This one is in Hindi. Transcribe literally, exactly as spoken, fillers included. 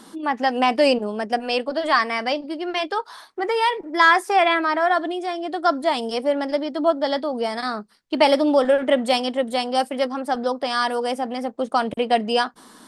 मतलब मैं तो इन हूँ, मतलब मेरे को तो जाना है भाई, क्योंकि मैं तो मतलब यार लास्ट ईयर है हमारा और अब नहीं जाएंगे तो कब जाएंगे फिर, मतलब ये तो बहुत गलत हो गया ना। कि पहले तुम बोल रहे हो ट्रिप जाएंगे ट्रिप जाएंगे, और फिर जब हम सब लोग तैयार हो गए, सबने सब कुछ कॉन्ट्री कर दिया,